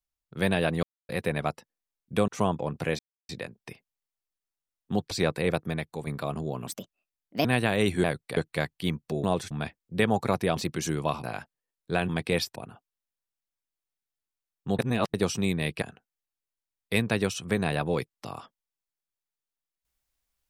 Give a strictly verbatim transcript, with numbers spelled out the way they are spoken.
Venäjän johtajat etenevät, Donald Trump on presidentti. Mutta asiat eivät mene kovinkaan huonosti. Venäjä ei hyökkää kimppuun Donaldsumme, demokratiansi pysyy vahvaa, lännemme kestävänä. Mutta ne jos niin ei käy. Entä jos Venäjä voittaa?